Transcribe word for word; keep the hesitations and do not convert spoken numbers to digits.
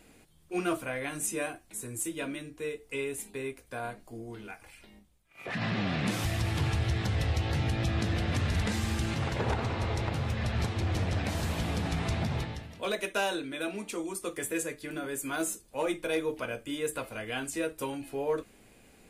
Una fragancia sencillamente espectacular. Hola, ¿qué tal? Me da mucho gusto que estés aquí una vez más. Hoy traigo para ti esta fragancia Tom Ford.